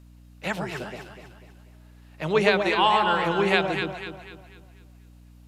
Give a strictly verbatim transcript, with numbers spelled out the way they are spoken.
Everything. And we have the honor and we have the